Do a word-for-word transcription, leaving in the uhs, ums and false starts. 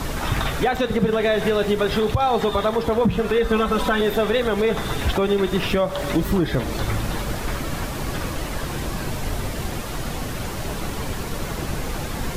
Я все-таки предлагаю сделать небольшую паузу, потому что, в общем-то, если у нас останется время, мы что-нибудь еще услышим.